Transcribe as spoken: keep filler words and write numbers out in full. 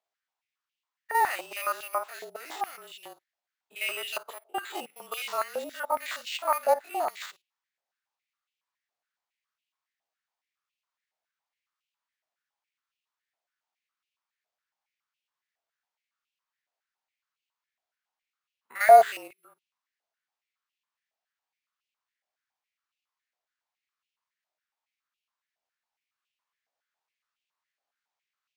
É, e ela já vai fazer dois anos, né? E aí eu já tô, assim, com dois anos a gente já começa a descarregar a criança. Maravilha.